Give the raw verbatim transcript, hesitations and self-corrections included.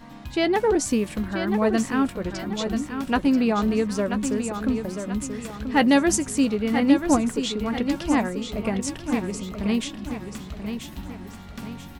She had never received from her more than outward attention, nothing beyond the observances of complaisance, had never succeeded in any point which she wanted to carry against Mary's inclination.